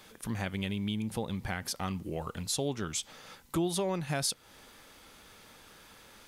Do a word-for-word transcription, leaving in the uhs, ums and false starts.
from having any meaningful impacts on war and soldiers. Gülzow and Hess